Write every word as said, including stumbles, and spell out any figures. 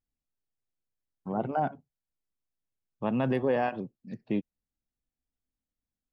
वरना वरना देखो यार,